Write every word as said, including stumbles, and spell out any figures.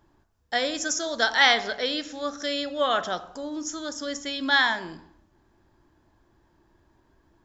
H 數的 H F 黑 Word 公司税税门